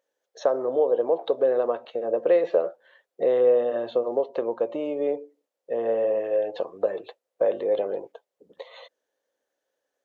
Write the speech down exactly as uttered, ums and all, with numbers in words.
sanno muovere molto bene la macchina da presa, eh, sono molto evocativi, eh, insomma belli, belli veramente.